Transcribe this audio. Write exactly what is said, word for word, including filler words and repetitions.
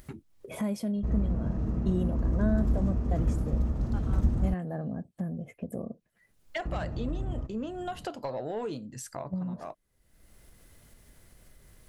最初に行くのはいいのかなと思ったりして選んだのもあったんですけど、やっぱ移民、移民の人とかが多いんですか、カナダ？